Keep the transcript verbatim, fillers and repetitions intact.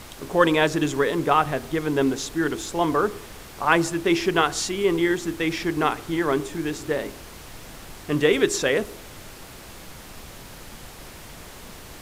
According as it is written, God hath given them the spirit of slumber, eyes that they should not see, and ears that they should not hear unto this day. And David saith,